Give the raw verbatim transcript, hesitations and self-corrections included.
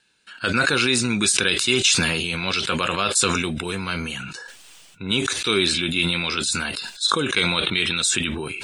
Однако жизнь быстротечна и может оборваться в любой момент. Никто из людей не может знать, сколько ему отмерено судьбой.